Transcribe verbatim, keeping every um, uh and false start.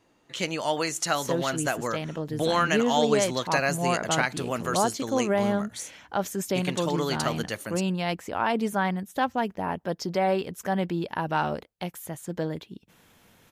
Can you always tell the ones that were born and always looked at as the attractive one versus the late bloomers? Of sustainable design, you can totally tell the difference. Green U X, U I design and stuff like that. But today it's going to be about accessibility.